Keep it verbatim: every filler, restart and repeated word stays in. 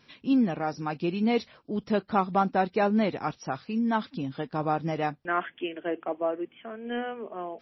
ինը ռազմագերիներ, ութը քաղբանտարկյալներ, Արցախի նախկին ղեկավարները։ Նախկին ղեկավարությունը